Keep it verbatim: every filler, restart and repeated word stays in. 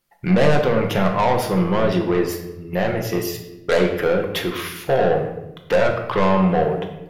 Meladon can also merge with Nemesis Breaker to form Dark Chrome mode.